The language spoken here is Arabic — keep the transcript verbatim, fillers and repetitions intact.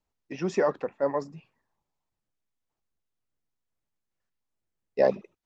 جوسي اكتر، فاهم قصدي؟ يعني